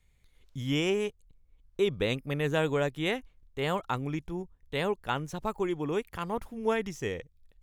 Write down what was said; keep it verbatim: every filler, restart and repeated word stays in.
ইয়ে! এই বেংক মেনেজাৰগৰাকীয়ে তেওঁৰ আঙুলিটো তেওঁৰ কাণ চাফা কৰিবলৈ কাণত সুমুৱাই দিছে।